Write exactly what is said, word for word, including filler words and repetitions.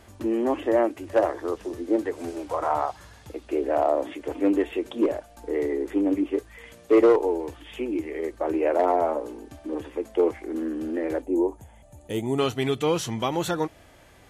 no se dan quizás lo suficiente como para eh, que la situación de sequía eh, finalice, pero oh, sí eh, paliará los efectos mm, negativos. En unos minutos vamos a...